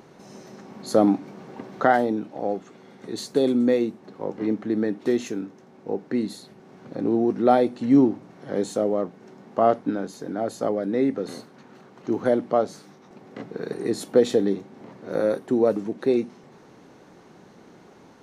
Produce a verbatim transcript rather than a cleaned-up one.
some kind of stalemate of implementation of peace. And we would like you, as our partners and as our neighbors, to help us, uh, especially uh, to advocate